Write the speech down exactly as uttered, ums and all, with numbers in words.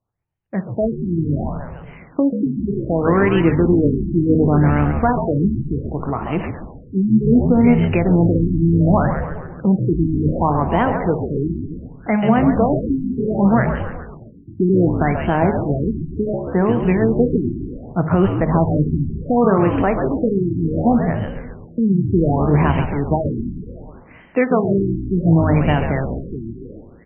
especially posting already the videos created on our own platform, Facebook Live, we furnish getting into more into the All About history, and one goal didn't work. Video bite-size was still very busy. A post that has a photo is likely to be content, even if you are having to write. There's a lot to annoy about their